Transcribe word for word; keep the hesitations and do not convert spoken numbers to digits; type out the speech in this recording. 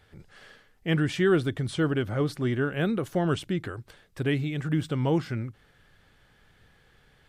Andrew Scheer is the Conservative House Leader and a former Speaker. Today he introduced a motion